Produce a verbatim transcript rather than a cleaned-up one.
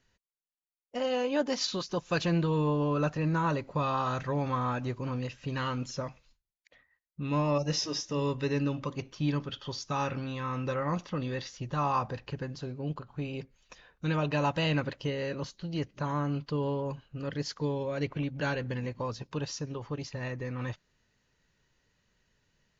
Eh, io adesso sto facendo la triennale qua a Roma di economia e finanza. Mo adesso sto vedendo un pochettino per spostarmi a andare a un'altra università perché penso che comunque qui non ne valga la pena perché lo studio è tanto, non riesco ad equilibrare bene le cose, pur essendo fuori sede non è